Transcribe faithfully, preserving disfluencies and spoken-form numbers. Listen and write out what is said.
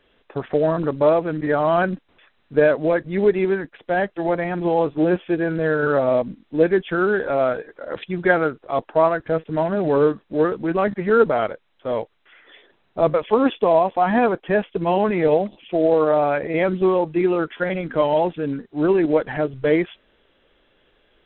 performed above and beyond that what you would even expect or what AMSUL has listed in their uh, literature. Uh, if you've got a, a product testimonial, we're, we're, we'd like to hear about it. So, uh, but first off, I have a testimonial for uh, AMSUL dealer training calls and really what has based